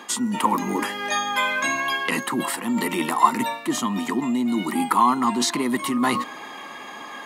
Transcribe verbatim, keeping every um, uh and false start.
Tårnmor. Jeg tok frem det lille arket som Jonny Norigarden hadde skrevet til meg.